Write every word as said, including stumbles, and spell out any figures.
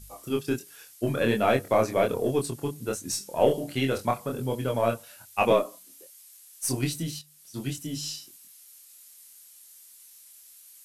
abdriftet, um L A Knight quasi weiter over zu putten. Das ist auch okay, das macht man immer wieder mal. Aber so richtig, so richtig